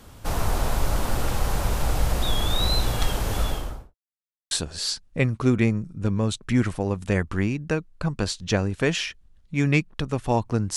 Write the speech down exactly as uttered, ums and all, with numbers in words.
including the most beautiful of their breed, the compass jellyfish, unique to the Falkland